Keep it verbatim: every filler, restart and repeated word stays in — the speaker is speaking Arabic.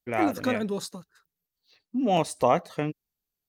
في بحال هذا كان العالم. عنده وسطات. مواصفات خلينا